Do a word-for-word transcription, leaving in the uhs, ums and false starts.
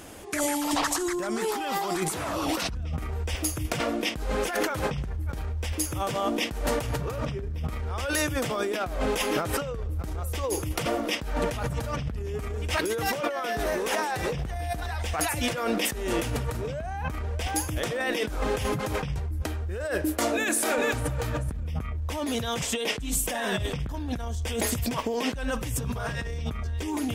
Yeah, me clear for this. Check up. Uh-huh. Okay. I'll leave it for you. That's so. That's so. The party don't take. We follow on the go. Party don't take. Are you ready now? Yeah. Listen. Coming out straight this time. Coming out straight with my own kind of peace of mind.